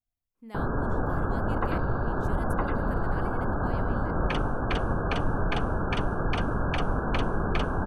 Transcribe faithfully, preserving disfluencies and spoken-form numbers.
நான் புது கார் வாங்கியிருக்கேன். இன்சூரன்ஸ் போட்டிருக்கிறதுனால எனக்கு பயம் இல்ல.